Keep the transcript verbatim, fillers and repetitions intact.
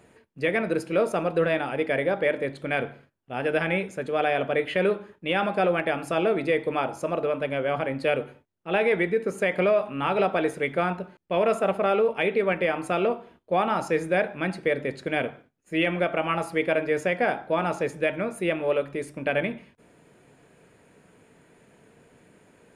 జగన్ దృష్టిలో సమర్థుడైన అధికారిగా పేరు తెచ్చుకున్నారు. రాజధాని, సచివాలయాల పరీక్షలు, నియామకాలు వంటి అంశాల్లో విజయ్ కుమార్ సమర్థవంతంగా వ్యవహరించారు. అలాగే విద్యుత్ శాఖలో నాగులపల్లి శ్రీకాంత్, పౌర సరఫరాలు, ఐటీ వంటి అంశాల్లో కోన శశిధర్ మంచి పేరు తెచ్చుకున్నారు. సీఎంగా ప్రమాణ స్వీకారం చేశాక కోన శశిధర్ను సీఎంఓలోకి తీసుకుంటారని